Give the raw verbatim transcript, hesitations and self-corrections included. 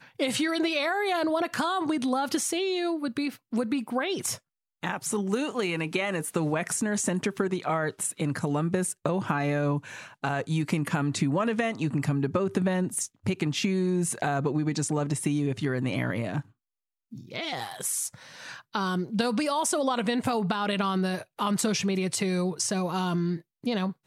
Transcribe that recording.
if you're in the area and want to come, we'd love to see you. Would be would be great. Absolutely. And again, it's the Wexner Center for the Arts in Columbus, Ohio. Uh, you can come to one event. You can come to both events, pick and choose. Uh, but we would just love to see you if you're in the area. Yes. Um, there'll be also a lot of info about it on the on social media, too. So, um, you know,